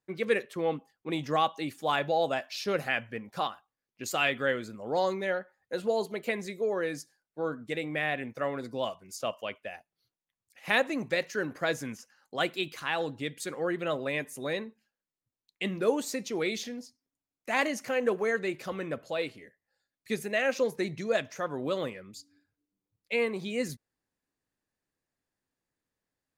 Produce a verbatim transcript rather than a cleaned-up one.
and giving it to him when he dropped a fly ball that should have been caught. Josiah Gray was in the wrong there, as well as Mackenzie Gore is for getting mad and throwing his glove and stuff like that. Having veteran presence like a Kyle Gibson or even a Lance Lynn, in those situations, that is kind of where they come into play here. Because the Nationals, they do have Trevor Williams, and he is